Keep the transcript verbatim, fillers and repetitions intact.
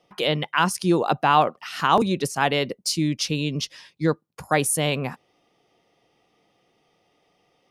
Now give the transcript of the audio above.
and ask you about how you decided to change your pricing.